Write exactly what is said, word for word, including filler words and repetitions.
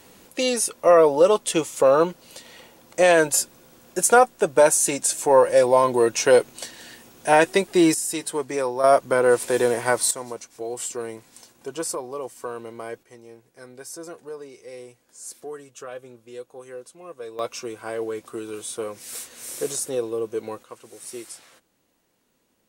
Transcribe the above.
these are a little too firm, and it's not the best seats for a long road trip. I think these seats would be a lot better if they didn't have so much bolstering. They're just a little firm in my opinion, and this isn't really a sporty driving vehicle here. It's more of a luxury highway cruiser, so they just need a little bit more comfortable seats.